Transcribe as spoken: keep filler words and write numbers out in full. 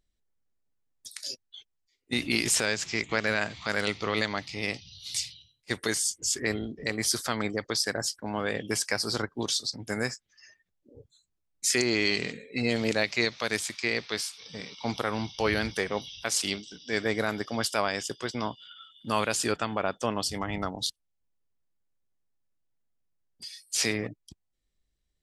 Y, y sabes que cuál era, cuál era el problema, que, que pues él, él y su familia pues era así como de, de escasos recursos, ¿entendés? Sí, y mira que parece que pues eh, comprar un pollo entero así de, de grande como estaba ese, pues no, no habrá sido tan barato, nos imaginamos. Sí,